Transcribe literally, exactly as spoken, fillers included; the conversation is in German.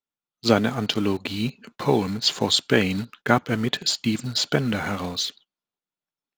Seine Anthologie "Poems for Spain" gab er mit Stephen Spender heraus.